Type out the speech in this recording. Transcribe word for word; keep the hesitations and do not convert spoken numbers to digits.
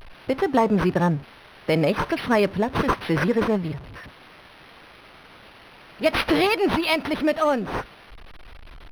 Bitte bleiben Sie dran. Der nächste freie Platz ist für Sie reserviert. Jetzt reden Sie endlich mit uns!